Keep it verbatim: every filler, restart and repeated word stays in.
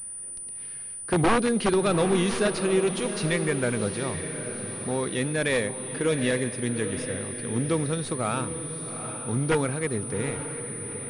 그 모든 기도가 너무 일사천리로 쭉 진행된다는 거죠. 뭐 옛날에 그런 이야기를 들은 적이 있어요. 운동선수가 운동을 하게 될 때